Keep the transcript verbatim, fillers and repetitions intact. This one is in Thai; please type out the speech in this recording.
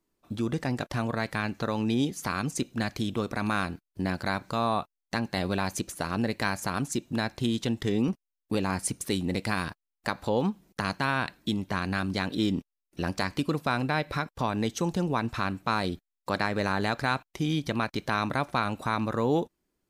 อยู่ด้วยกันกับทางรายการตรงนี้สามสิบนาทีโดยประมาณนะครับก็ตั้งแต่เวลา สิบสามนาฬิกาสามสิบนาทีจนถึงเวลา สิบสี่นาฬิกากับผมตาต้าอินตานามยางอินหลังจากที่คุณผู้ฟังได้พักผ่อนในช่วงเที่ยงวันผ่านไปก็ได้เวลาแล้วครับที่จะมาติดตามรับฟังความรู้